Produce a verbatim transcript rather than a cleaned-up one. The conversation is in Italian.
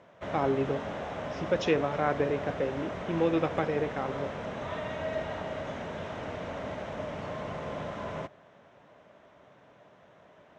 Pallido, si faceva radere i capelli in modo da parere calmo.